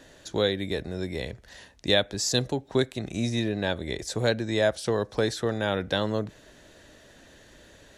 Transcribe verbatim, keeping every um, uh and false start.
way to get into the game. The app is simple, quick, and easy to navigate, so head to the App Store or Play Store now to download